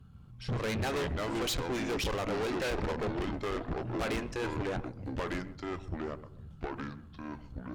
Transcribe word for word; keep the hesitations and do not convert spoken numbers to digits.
Su reinado fue sacudido por la revuelta de Procopo, pariente de Juliano.